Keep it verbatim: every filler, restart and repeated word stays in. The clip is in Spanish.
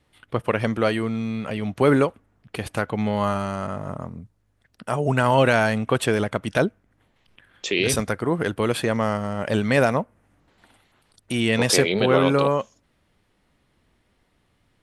Pues por ejemplo, hay un, hay un pueblo que está como a, a una hora en coche de la capital de Sí, Santa Cruz. El pueblo se llama El Médano. Y en ok, ese me lo anoto. pueblo,